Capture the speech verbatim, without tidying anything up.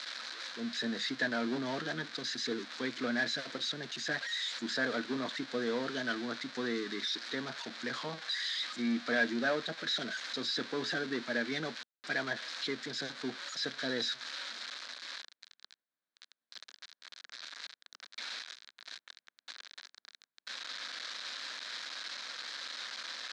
donde se necesitan algunos órganos, entonces se puede clonar a esa persona y quizás usar algunos tipos de órganos, algunos tipos de, de sistemas complejos y para ayudar a otras personas. Entonces se puede usar de para bien o para mal. ¿Qué piensas tú acerca de eso?